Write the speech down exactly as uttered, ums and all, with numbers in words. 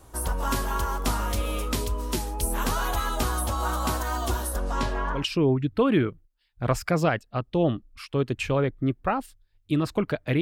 Большую аудиторию рассказать о том, что этот человек не прав, и насколько